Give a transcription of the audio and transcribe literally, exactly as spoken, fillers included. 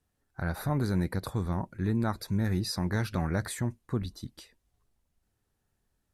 À la fin des années quatre-vingts, Lennart Meri s'engage dans l'action politique.